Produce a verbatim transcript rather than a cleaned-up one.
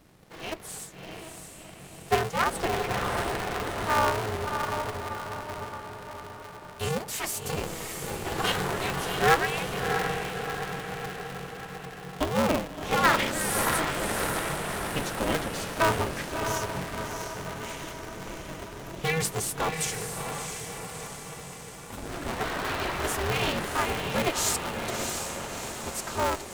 It's fantastic. How interesting. It's very yes. It's gorgeous. Here's the sculpture. It was made by a British sculptor. It's called